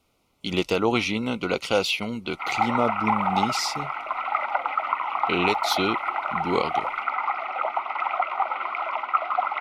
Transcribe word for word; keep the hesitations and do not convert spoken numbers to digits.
Il est à l'origine de la création de Klimabündnis Letzte Bürger.